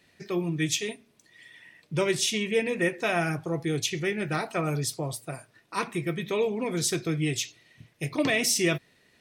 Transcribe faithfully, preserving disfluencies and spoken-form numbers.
undici, dove ci viene detta proprio, ci viene data la risposta. Atti capitolo uno, versetto dieci. E come essi